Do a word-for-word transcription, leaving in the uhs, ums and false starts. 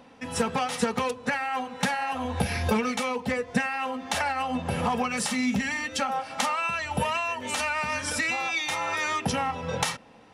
It's about to go down, down. Gonna go get down, down. I wanna see you drop.